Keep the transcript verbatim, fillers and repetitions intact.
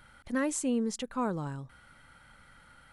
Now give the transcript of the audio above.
Can I see Mister Carlyle?